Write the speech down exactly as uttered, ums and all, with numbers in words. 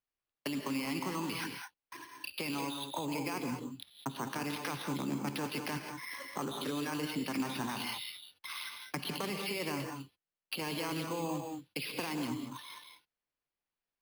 de la impunidad en Colombia, que nos obligaron a sacar el caso de la Unión Patriótica a los tribunales internacionales. Aquí pareciera que hay algo extraño.